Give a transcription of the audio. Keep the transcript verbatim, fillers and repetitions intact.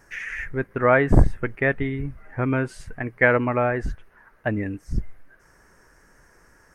with rice, spaghetti, hummus and caramelized onions.